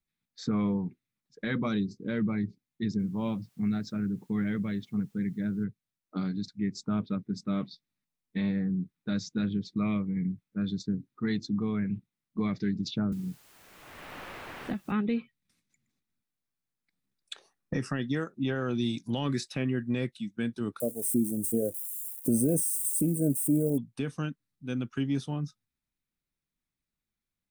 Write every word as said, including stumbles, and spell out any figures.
So everybody's everybody is involved on that side of the court. Everybody's trying to play together, uh, just to get stops after stops, and that's that's just love, and that's just a great to go and go after these challenges. Stefandi. Hey Frank, you're you're the longest tenured Knick. You've been through a couple seasons here. Does this season feel different than the previous ones?